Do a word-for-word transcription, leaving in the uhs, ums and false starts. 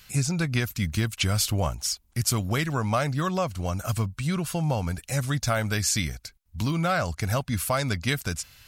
isn't a gift you give just once. It's a way to remind your loved one of a beautiful moment every time they see it. Blue Nile can help you find the gift that's